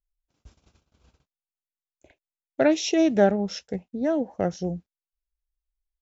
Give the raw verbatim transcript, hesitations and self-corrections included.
Прощай, дорожка, я ухожу.